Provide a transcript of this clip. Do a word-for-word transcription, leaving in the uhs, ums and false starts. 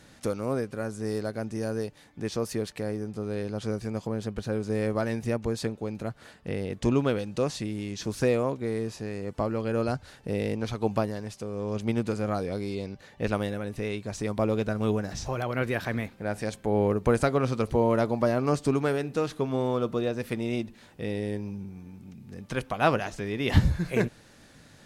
¿no? Detrás de la cantidad de, de socios que hay dentro de la Asociación de Jóvenes Empresarios de Valencia, pues se encuentra eh, Tulum Eventos, y su C E O, que es eh, Pablo Guerola, eh, nos acompaña en estos minutos de radio aquí en Es la Mañana de Valencia y Castellón. Pablo, ¿qué tal? Muy buenas. Hola, buenos días, Jaime. Gracias por, por estar con nosotros, por acompañarnos. Tulum Eventos, ¿cómo lo podrías definir en, en tres palabras, te diría? En...